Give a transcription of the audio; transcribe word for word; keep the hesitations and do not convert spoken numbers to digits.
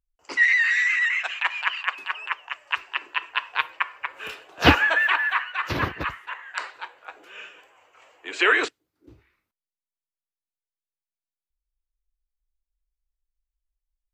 You serious?